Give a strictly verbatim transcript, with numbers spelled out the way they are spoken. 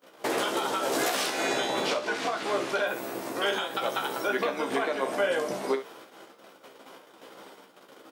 What the fuck was that? That you was can move, you can move. Fail.